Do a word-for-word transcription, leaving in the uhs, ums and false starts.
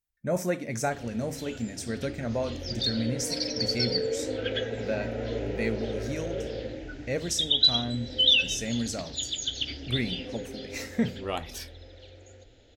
No flake, exactly, no flakiness. We're talking about deterministic behaviors, that they will yield every single time the same result. Green, hopefully. Right.